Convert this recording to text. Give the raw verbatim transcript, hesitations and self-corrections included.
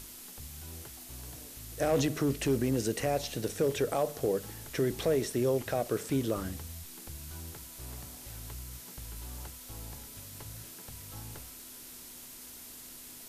Algae-proof tubing is attached to the filter out port to replace the old copper feed line.